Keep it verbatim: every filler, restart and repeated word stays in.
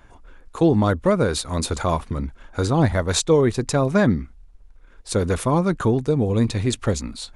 "Call my brothers," answered Halfman, "as I have a story to tell them." So the father called them all into his presence.